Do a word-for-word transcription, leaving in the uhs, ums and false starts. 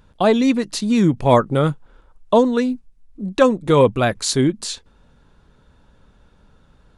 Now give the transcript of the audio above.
I leave it to you, partner. Only don't go a black suit.